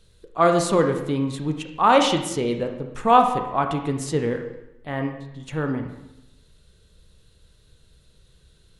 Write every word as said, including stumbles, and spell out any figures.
are the sort of things which I should say that the prophet ought to consider and determine.